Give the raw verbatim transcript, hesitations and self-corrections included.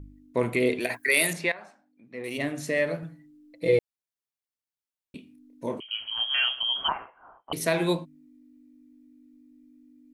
Porque las creencias deberían ser, eh, por, es algo